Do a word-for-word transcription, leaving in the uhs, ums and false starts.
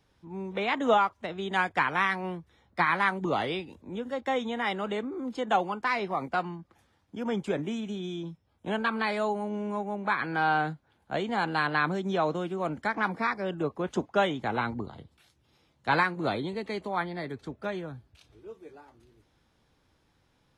bé được, tại vì là cả làng cả làng bưởi, những cái cây như này nó đếm trên đầu ngón tay, khoảng tầm như mình chuyển đi thì năm nay ông ông, ông bạn ấy là là làm hơi nhiều thôi, chứ còn các năm khác được có chục cây cả làng bưởi. Cả làng bưởi những cái cây to như này được chục cây rồi.